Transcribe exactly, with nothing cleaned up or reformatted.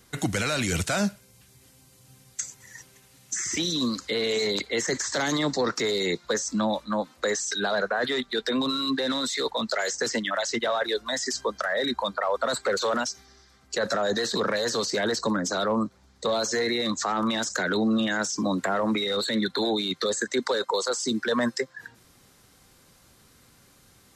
¿Recupera la libertad? Sí, eh, es extraño porque pues no, no, pues la verdad yo, yo tengo un denuncio contra este señor hace ya varios meses, contra él y contra otras personas que a través de sus redes sociales comenzaron toda serie de infamias, calumnias, montaron videos en YouTube y todo este tipo de cosas simplemente